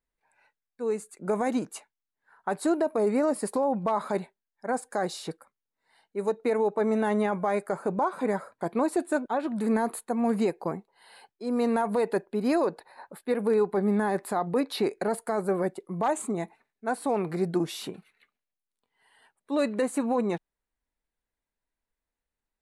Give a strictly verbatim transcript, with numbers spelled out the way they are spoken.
то есть говорить. Отсюда появилось и слово «бахарь» – рассказчик. И вот первое упоминание о байках и бахарях относится аж к двенадцатому веку. Именно в этот период впервые упоминается обычай рассказывать басни на сон грядущий. Вплоть до сегодня